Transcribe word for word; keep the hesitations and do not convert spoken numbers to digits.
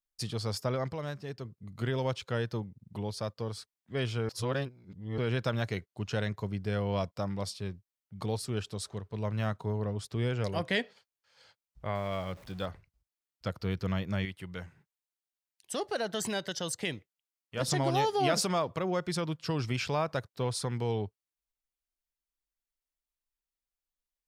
čo sa stali. A podľa mňa je to grilovačka, je to glosátor. Vieš, že, že je tam nejaké Kučerenko video a tam vlastne glosuješ to skôr podľa mňa, ako roastuješ, ale... OK. A teda, takto je to na, na YouTube. Super, a to si natáčal s kým? Ja som, mal ne, ja som mal prvú epizódu, čo už vyšla, tak to som bol...